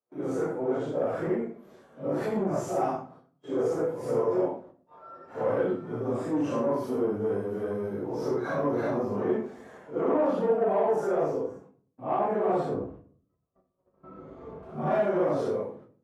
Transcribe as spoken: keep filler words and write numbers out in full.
יוסף פורש את האחים, מתחיל מסע שיוסף עושה אותו, פועל, בדרכים שונות ועושה כמה וכמה דברים, ולא ממש ברור מה הוא רוצה לעשות. מה המגמה שלו? מה המגמה שלו?